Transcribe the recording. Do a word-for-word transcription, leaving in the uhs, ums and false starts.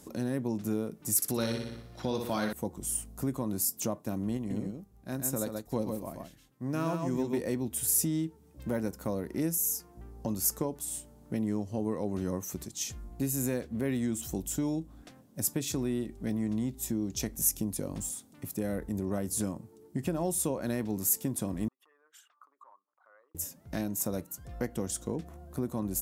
Enable the display qualifier focus. Click on this drop-down menu and, and select, select qualifier. qualifier. Now, now you will be able to see where that color is on the scopes when you hover over your footage. This is a very useful tool, especially when you need to check the skin tones if they are in the right zone. You can also enable the skin tone indicator. Click on Parade and select Vector Scope. Click on this